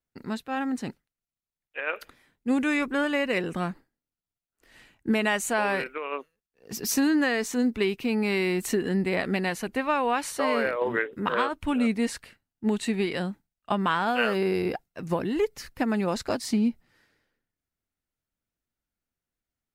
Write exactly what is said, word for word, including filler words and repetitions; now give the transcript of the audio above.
Må jeg spørge dig om en ting? Ja. Nu er du jo blevet lidt ældre. Men altså, okay, siden, uh, siden Blekinge-tiden der, men altså, det var jo også uh, oh, ja, okay. meget ja, politisk ja. motiveret, og meget ja. øh, voldeligt, kan man jo også godt sige.